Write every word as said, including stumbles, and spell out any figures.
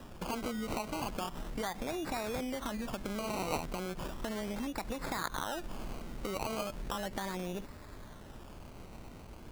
ความจริงเขาก็อาจจะอยากเล่นใจเล่นด้วยความที่เขาเป็นแม่อยากจะมีคนเลี้ยงให้กับลูกสาวหรืออะไรอะไรประมาณนี้